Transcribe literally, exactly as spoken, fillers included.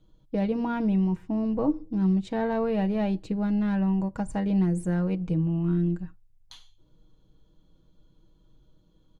Yali mwami mufumbo nga mukyala we yali ayitibwa Nnaalongo Kasalina Zaawedde Muwanga.